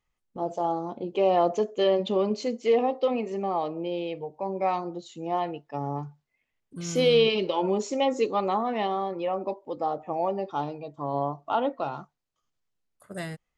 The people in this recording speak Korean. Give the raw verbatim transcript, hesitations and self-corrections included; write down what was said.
맞아. 이게 어쨌든 좋은 취지 활동이지만 언니 목 건강도 중요하니까. 음, 혹시 너무 심해지거나 하면 이런 것보다 병원을 가는 게 더 빠를 거야. 그래.